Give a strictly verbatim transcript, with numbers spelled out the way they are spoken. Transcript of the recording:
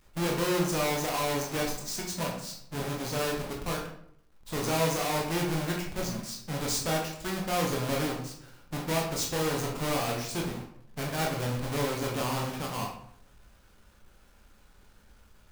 Hier will Zhao Zhao's guest six months, when he desired to depart. So Zhao Zhao gave them rich presents and dispatched three thousand Marids, who brought the spoils of Karaj city, and added them to those of Dan Ka'a.